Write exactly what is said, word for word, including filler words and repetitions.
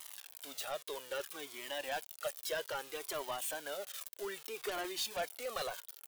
तुझ्या तोंडातनं येणाऱ्या कच्च्या कांद्याच्या वासानं उलटी करावीशी वाटते मला.